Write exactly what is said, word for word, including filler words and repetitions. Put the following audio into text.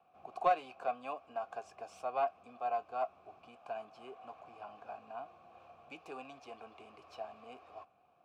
Gutwara iyi kamyo ni akazi gasaba imbaraga, ubwitange no kwihangana bitewe n'ingendo ndende cyane.